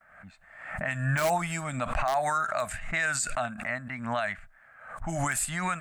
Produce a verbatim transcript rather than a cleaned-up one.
and know you in the power of his unending life, who with you in